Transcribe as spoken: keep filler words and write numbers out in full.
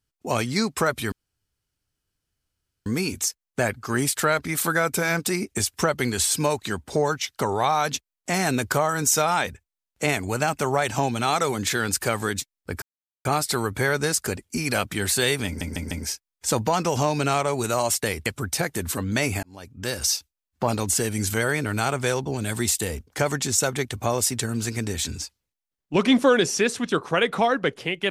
While you prep your meats, that grease trap you forgot to empty is prepping to smoke your porch, garage, and the car inside. And without the right home and auto insurance coverage, the cost to repair this could eat up your savings. So bundle home and auto with Allstate. Get protected from mayhem like this. Bundled savings vary and are not available in every state. Coverage is subject to policy terms and conditions. Looking for an assist with your credit card but can't get